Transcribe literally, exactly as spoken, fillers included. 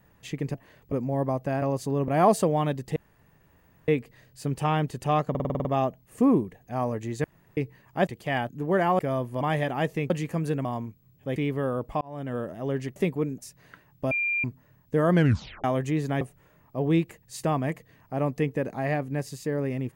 She can tell a bit more about that. Tell us a little bit. I also wanted to take, take some time to talk about, about food allergies. I think a cat. The word allergy of my head, I think allergy comes into um, like fever or pollen or allergic. I think wouldn't, but um, there are many allergies, and I have a weak stomach. I don't think that I have necessarily any